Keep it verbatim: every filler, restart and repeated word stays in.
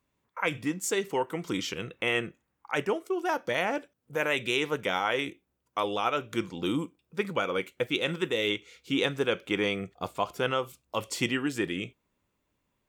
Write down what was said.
I did say for completion, and I don't feel that bad that I gave a guy a lot of good loot. Think about it. Like, at the end of the day, he ended up getting a fuck ton of, of Titty Rizzitti.